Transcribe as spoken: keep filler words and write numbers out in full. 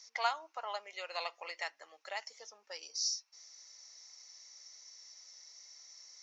clau per a la millora de la qualitat democràtica d'un país.